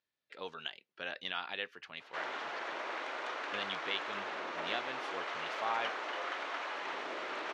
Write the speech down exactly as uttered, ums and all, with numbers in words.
overnight, but uh, you know, I did it for twenty-four hours. And then you bake them in the oven, four twenty-five.